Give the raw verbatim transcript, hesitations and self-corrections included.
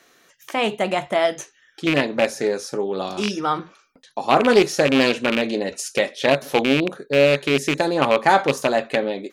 fejtegeted. Kinek beszélsz róla? Így van. A harmadik szegmensben megint egy sketchet fogunk készíteni, ahol káposztalepke meg